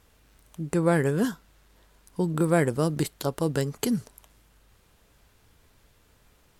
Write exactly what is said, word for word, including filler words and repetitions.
Gvelve. Og Gvelve har bytta på benken.